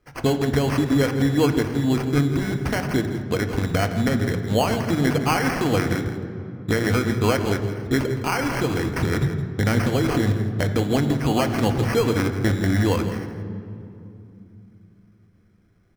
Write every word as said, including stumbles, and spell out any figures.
Slowly L C D S revealed that he was indeed tested, but it came back negative. Weinstein is isolated. Yeah, you heard it correctly. Is isolated in isolation at the Wendy Correctional Facility in New York.